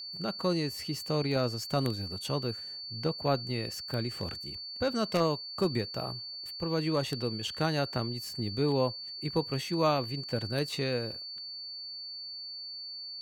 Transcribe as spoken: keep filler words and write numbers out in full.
Na koniec historia ze Stanów Zjednoczonych, dokładnie z Kalifornii. Pewna to kobieta wprowadziła się do mieszkania, tam nic nie było i poprosiła w internecie